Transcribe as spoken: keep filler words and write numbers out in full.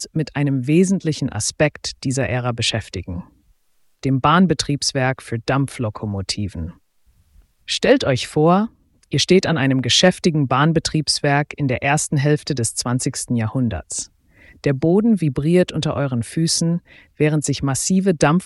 jetzt mit einem wesentlichen Aspekt dieser Ära beschäftigen: dem Bahnbetriebswerk für Dampflokomotiven. Stellt euch vor, ihr steht an einem geschäftigen Bahnbetriebswerk in der ersten Hälfte des zwanzigsten Jahrhunderts. Der Boden vibriert unter euren Füßen, während sich massive Dampf